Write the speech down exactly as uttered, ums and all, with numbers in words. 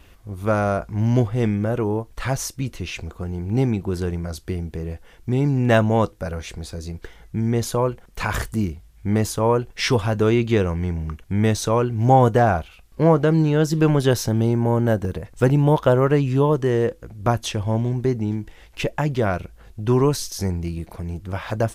و مهمه رو تثبیتش میکنیم، نمیگذاریم از بین بره، میایم نماد براش میسازیم. مثال تختی، مثال شهدای گرامیمون، مثال مادر. اون آدم نیازی به مجسمه ما نداره، ولی ما قراره یاد بچه هامون بدیم که اگر درست زندگی کنید و هدف